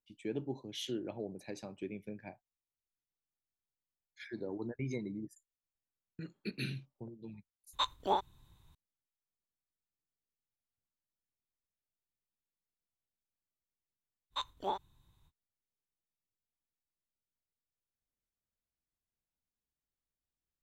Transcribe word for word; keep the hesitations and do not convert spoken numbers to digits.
觉得不合适，然后我们才想决定分开。是的，我能理解你的意思。我能懂你。